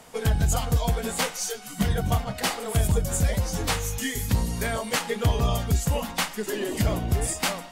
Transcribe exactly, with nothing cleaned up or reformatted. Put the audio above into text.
But at the top of the organization, made up my confidence and took the station. Yeah, now I'm making all of this fun, cause here it comes.